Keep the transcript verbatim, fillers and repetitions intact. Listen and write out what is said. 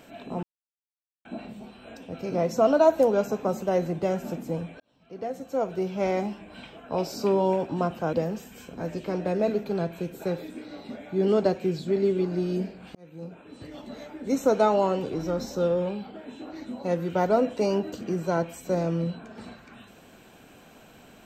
Um, okay guys, so another thing we also consider is the density. The density of the hair also matters. As you can, by me looking at itself, you know that it's really really heavy. This other one is also heavy, but I don't think is that um